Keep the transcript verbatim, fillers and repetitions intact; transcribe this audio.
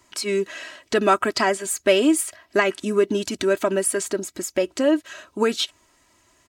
to democratize a space, like you would need to do it from a systems perspective, which